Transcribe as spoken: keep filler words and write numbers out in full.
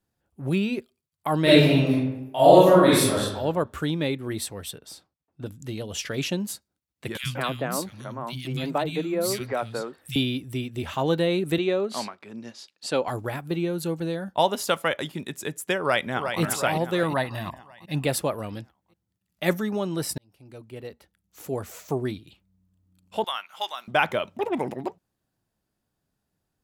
We are making all of our resources, all of our pre-made resources, the the illustrations, the yes. countdowns, come on, the, the invite videos, videos. We got those. The the the holiday videos. Oh my goodness! So our rap videos over there, all this stuff, right? You can. It's it's there right now. Right, it's all there right now. And guess what, Roman? Everyone listening can go get it for free. Hold on, hold on, back up.